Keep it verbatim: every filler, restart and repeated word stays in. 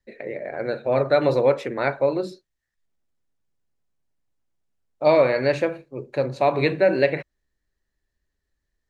يعني الحوار ده ما ظبطش معايا خالص. اه يعني انا شايف كان صعب جدا، لكن